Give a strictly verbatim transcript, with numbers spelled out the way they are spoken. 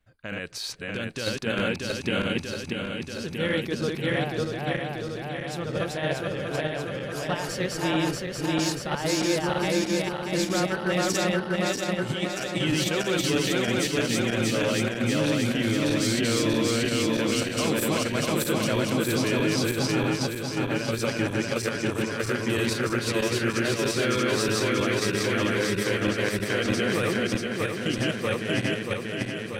And it's and dun, it's dun, dun, dun, dun, dun, dun, it's a very good looking, very good looking, very good looking. It's one of those classic leads, leads. It's Robert Lansing. He's so much listening and like yelling you. Oh fuck! My phone doesn't know what this is. I was like, yes, service, service, service. He had like, he had like.